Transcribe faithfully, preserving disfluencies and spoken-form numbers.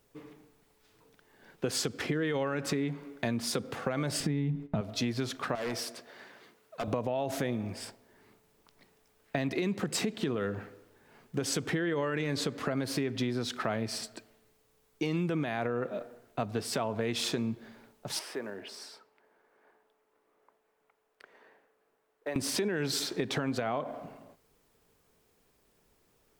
The superiority and supremacy of Jesus Christ above all things, and in particular, the superiority and supremacy of Jesus Christ in the matter of the salvation of sinners. And sinners, it turns out,